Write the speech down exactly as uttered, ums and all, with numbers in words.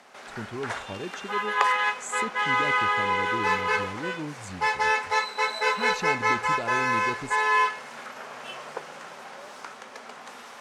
کنترل خارج شده و سه کودک خانواده ماجرایی رو زیر گرفته. هرچند بتی برای نجات